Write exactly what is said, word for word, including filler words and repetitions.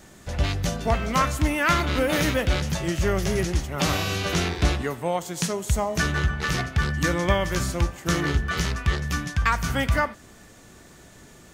What knocks me out, baby, is your hidden charm. Your voice is so soft, your love is so true. I think of